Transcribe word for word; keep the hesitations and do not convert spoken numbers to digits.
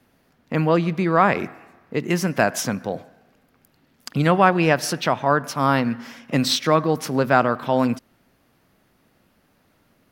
And well, you'd be right. It isn't that simple. You know why we have such a hard time and struggle to live out our calling?